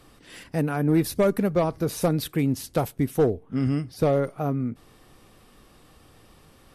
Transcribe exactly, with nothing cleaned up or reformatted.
And and we've spoken about the sunscreen stuff before. Mm-hmm. So um,